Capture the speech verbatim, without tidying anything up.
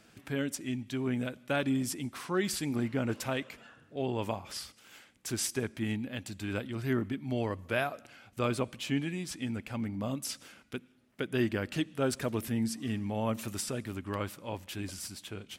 Parents, in doing that, that is increasingly going to take all of us to step in and to do that. You'll hear a bit more about those opportunities in the coming months, but but there you go. Keep those couple of things in mind for the sake of the growth of Jesus' church.